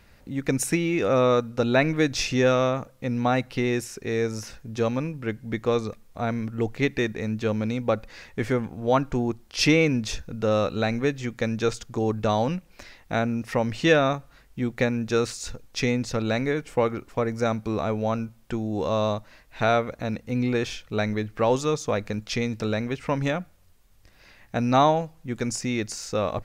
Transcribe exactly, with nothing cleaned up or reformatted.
You can see uh, the language here in my case is German because I'm located in Germany. But if you want to change the language, you can just go down, and from here you can just change the language. For for example, I want to uh, have an English language browser, so I can change the language from here. And now you can see it's uh,